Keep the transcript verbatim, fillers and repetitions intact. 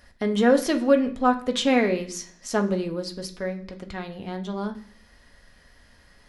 And Joseph wouldn't pluck the cherries, somebody was whispering to the tiny Angela.